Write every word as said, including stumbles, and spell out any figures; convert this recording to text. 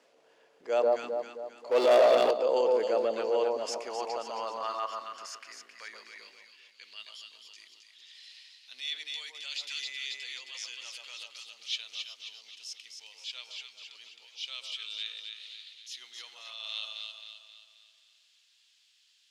גם כל המודעות וגם הנרות מזכירות לנו על מה אנחנו מתעסקים ביום-יום, במה אנחנו עובדים. אני מפה הקדשתי את היום הזה דווקא לתחום שאנחנו מתעסקים בו עכשיו, או שמדברים פה עכשיו, של ציום יום ה...